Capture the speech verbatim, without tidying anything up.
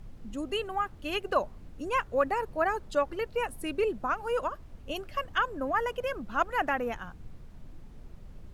ᱡᱩᱫᱤ ᱱᱚᱣᱟ ᱠᱮᱠ ᱫᱚ ᱤᱧᱟᱹᱜ ᱚᱨᱰᱟᱨ ᱠᱚᱨᱟᱣ ᱪᱚᱠᱞᱮᱴ ᱨᱮᱭᱟᱜ ᱥᱤᱵᱤᱞ ᱵᱟᱝ ᱦᱩᱭᱩᱜᱼᱟ, ᱮᱱᱠᱷᱟᱱ ᱟᱢ ᱱᱚᱣᱟ ᱞᱟᱹᱜᱤᱫ ᱮᱢ ᱵᱷᱟᱵᱽᱱᱟ ᱫᱟᱲᱮᱭᱟᱜᱼᱟ ᱾